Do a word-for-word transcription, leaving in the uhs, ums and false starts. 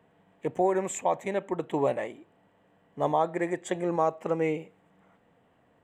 എപ്പോഴും സ്വാധീനപ്പെടുത്തുവാനായി നാം ആഗ്രഹിച്ചെങ്കിൽ മാത്രമേ